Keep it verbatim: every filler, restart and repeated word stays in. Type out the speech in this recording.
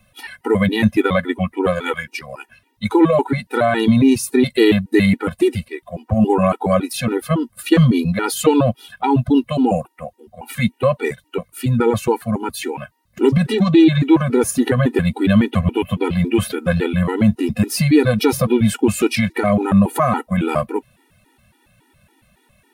provenienti dall'agricoltura della regione. I colloqui tra i ministri e dei partiti che compongono la coalizione fiamminga sono a un punto morto, un conflitto aperto fin dalla sua formazione. L'obiettivo di ridurre drasticamente l'inquinamento prodotto dall'industria e dagli allevamenti intensivi era già stato discusso circa un anno fa. Quella